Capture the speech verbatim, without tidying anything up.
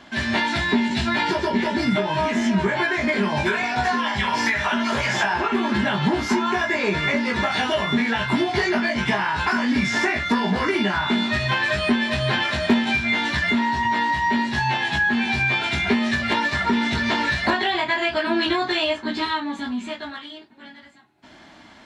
Domingo diecinueve de enero, treinta años de Fantasia con la música de el embajador de la cumbia en América, Aniceto Molina. cuatro de la tarde con un minuto y escuchábamos a Aniceto Molina.